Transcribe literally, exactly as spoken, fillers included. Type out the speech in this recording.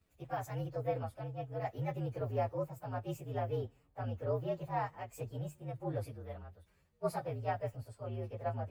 Είπα, ανοίγει το δέρμα σου, κάνει μια κυδωρά. Είναι αντιμικροβιακό, θα σταματήσει δηλαδή τα μικρόβια και θα ξεκινήσει την επούλωση του δέρματος. Πόσα παιδιά πέφτουν στο σχολείο και τραυματίζονται.